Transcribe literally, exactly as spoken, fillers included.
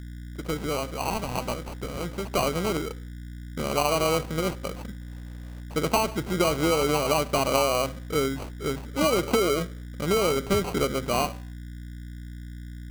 For the past two thousand years, that uh, is, is really cool. I'm really appreciative of that.